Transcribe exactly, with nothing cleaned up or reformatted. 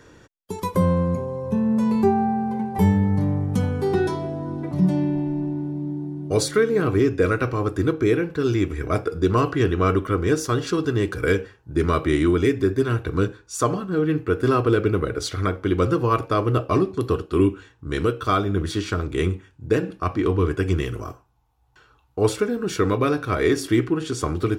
ඔස්ට්‍රේලියාවේ දැනට පවතින parental leave හෙවත් දෙමාපිය නිවාඩු ක්‍රමය සංශෝධනය කර දෙමාපිය යුවලේ දෙදෙනාටම සමානවරින් ප්‍රතිලාභ ලැබෙන වැඩසටහනක් පිළිබඳ වාර්තා වන අලුත්ම තොරතුරු මෙම කාලින විශේෂාංගයෙන් දැන් අපි ඔබ වෙත ගෙනෙනවා. ඔස්ට්‍රේලියානු ශ්‍රම බලකායේ ස්ත්‍රී පුරුෂ සමතුලිත